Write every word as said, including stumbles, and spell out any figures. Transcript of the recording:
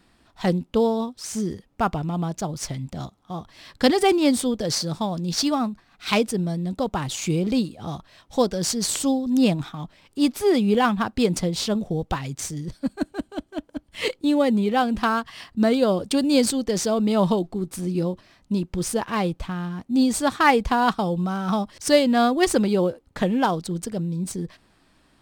很多是爸爸妈妈造成的哦。可能在念书的时候，你希望孩子们能够把学历哦，或者是书念好，以至于让他变成生活白痴。因为你让他没有，就念书的时候没有后顾之忧，你不是爱他，你是害他好吗？所以呢，为什么有啃老族这个名词？